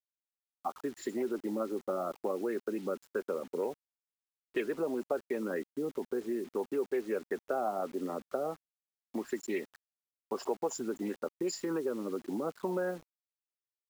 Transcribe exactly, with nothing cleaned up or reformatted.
Αυτή τη στιγμή δοκιμάζω τα Huawei τρία μπατς τέσσερα Pro και δίπλα μου υπάρχει ένα ηχείο το, το οποίο παίζει αρκετά δυνατά μουσική. Ο σκοπός της δοκιμής αυτής είναι για να δοκιμάσουμε